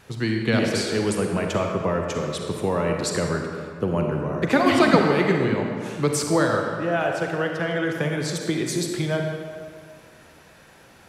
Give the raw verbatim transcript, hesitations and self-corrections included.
It was be gas yes, station. It was like my chocolate bar of choice before I discovered the Wonder Bar. It kind of looks like a wagon wheel, but square. Yeah, it's like a rectangular thing, and it's just it's just peanut